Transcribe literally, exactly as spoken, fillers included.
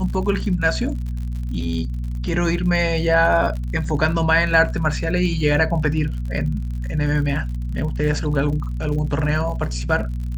un poco el gimnasio y quiero irme ya enfocando más en las artes marciales y llegar a competir en, en M M A. Me gustaría hacer algún, algún torneo, participar